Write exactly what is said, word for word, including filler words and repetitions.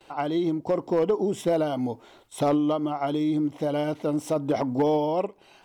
عليهم كركود أسلام سلم عليهم ثلاثا صدح قور